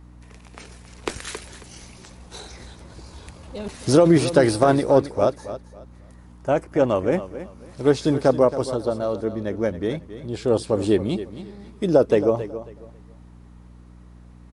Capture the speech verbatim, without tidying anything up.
Zrobił się tak zwany odkład, tak, pionowy. Roślinka była posadzona odrobinę głębiej niż rosła w ziemi i dlatego